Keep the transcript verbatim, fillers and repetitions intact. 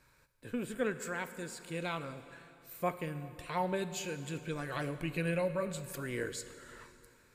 Who's going to draft this kid out of fucking Talmadge and just be like, I hope he can hit home runs in three years?